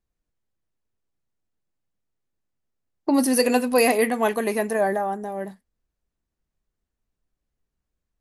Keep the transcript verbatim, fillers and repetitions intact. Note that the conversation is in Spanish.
Como si fuese que no te podías ir normal al colegio a entregar la banda ahora.